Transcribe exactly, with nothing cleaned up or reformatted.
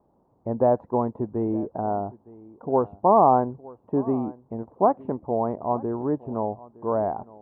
and that's going to be uh, correspond to the inflection point on the original graph.